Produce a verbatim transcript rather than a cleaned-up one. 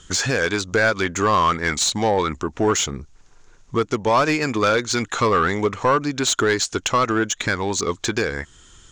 His head is badly drawn and small in proportion, but the body and legs and coloring would hardly disgrace the Totteridge kennels of today.